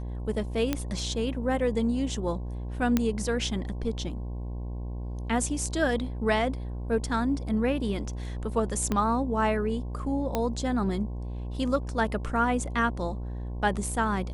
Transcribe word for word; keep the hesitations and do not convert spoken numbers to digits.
with a face a shade redder than usual from the exertion of pitching. As he stood, red, rotund, and radiant, before the small, wiry, cool old gentleman, he looked like a prize apple by the side